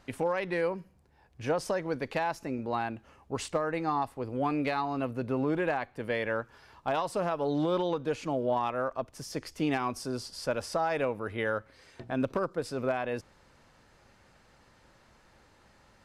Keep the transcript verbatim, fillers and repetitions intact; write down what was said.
Before I do, just like with the casting blend, we're starting off with one gallon of the diluted activator. I also have a little additional water, up to sixteen ounces, set aside over here. And the purpose of that is